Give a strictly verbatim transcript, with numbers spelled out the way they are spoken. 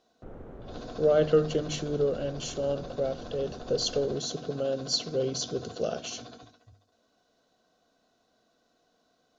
Writer Jim Shooter and Sean crafted the story Superman's Race with the Flash.